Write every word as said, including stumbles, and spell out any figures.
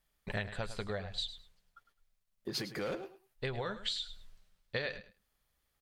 and cuts the grass. Is it good? It works. It